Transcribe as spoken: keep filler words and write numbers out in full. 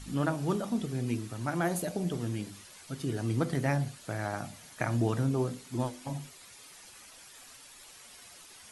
nó đang vốn đã không thuộc về mình và mãi mãi sẽ không thuộc về mình. Nó chỉ là mình mất thời gian và càng buồn hơn thôi, đúng không?